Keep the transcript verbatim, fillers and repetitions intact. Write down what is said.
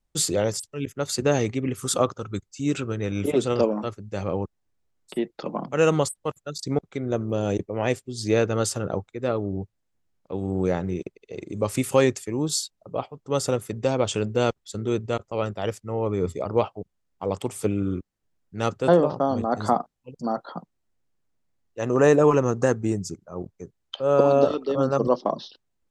بص يعني الاستثمار اللي في نفسي ده هيجيب لي فلوس اكتر بكتير من اكيد الفلوس اللي انا طبعا. احطها في الذهب او. اكيد طبعا. انا لما استثمر في نفسي ممكن لما يبقى معايا فلوس زياده مثلا او كده، او او يعني يبقى في فايض فلوس، ابقى احط مثلا في الذهب، عشان الذهب صندوق الذهب طبعا انت عارف ان هو بيبقى فيه ارباحه على طول في ال... انها ايوه بتطلع فعلا، ما معاك بتنزل حق. خالص. معاك حق. يعني قليل اول لما الذهب بينزل او كده. هو الدهب دايما فانا في لما الرفع اصلا.